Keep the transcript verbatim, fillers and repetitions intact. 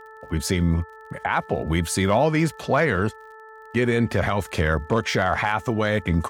We've seen Apple. We've seen all these players get into healthcare. Berkshire Hathaway, inc-